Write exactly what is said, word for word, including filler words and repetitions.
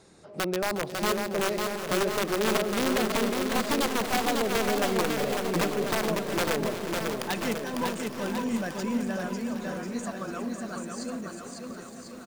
donde vamos siempre, con nuestro querido Lino, así nos estábamos desde la mierda, y escuchamos la voz. Aquí estamos con Luis Machín, la regresa con la última sesión de